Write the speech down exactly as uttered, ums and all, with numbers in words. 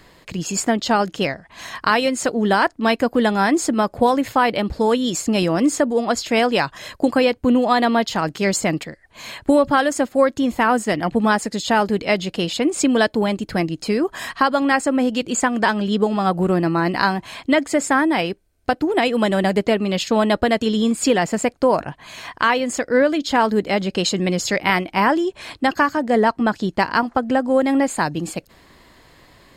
krisis ng childcare. Ayon sa ulat, may kakulangan sa mga qualified employees ngayon sa buong Australia kung kaya't punuan ang mga childcare center. Pumapalo sa fourteen thousand ang pumasok sa childhood education simula twenty twenty-two, habang nasa mahigit isang daang libong mga guro naman ang nagsasanay patunay umano ng determinasyon na panatilihin sila sa sektor. Ayon sa Early Childhood Education Minister Anne Alley, nakakagalak makita ang paglago ng nasabing sektor.